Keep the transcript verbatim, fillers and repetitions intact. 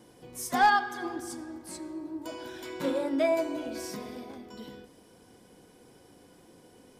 It stopped until two, and then he said,